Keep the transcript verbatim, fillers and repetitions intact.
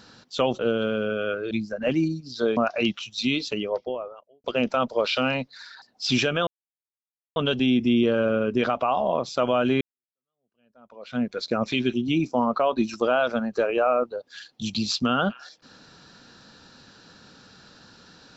Sauf euh, les analyses à étudier, ça ira pas avant au printemps prochain. Si jamais on a des, des, euh, des rapports, ça va aller au printemps prochain, parce qu'en février, ils font encore des ouvrages à l'intérieur de, du glissement.